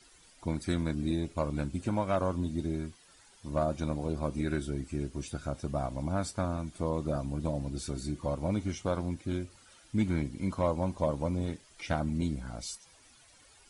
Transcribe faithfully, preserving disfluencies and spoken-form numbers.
کمیته ملی پارالمپیک ما قرار میگیره و جناب آقای هادی رضایی که پشت خط برنامه هستن تا در مورد آماده سازی کاروان کشورمون که میدونید این کاروان کاروان کمی هست